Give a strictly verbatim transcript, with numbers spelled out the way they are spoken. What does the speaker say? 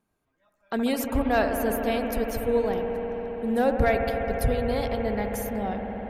A musical note sustains to its full length, with no break between it and the next note.